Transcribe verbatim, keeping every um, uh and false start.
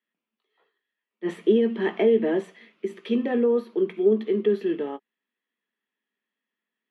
Das Ehepaar Elbers ist kinderlos und wohnt in Düsseldorf.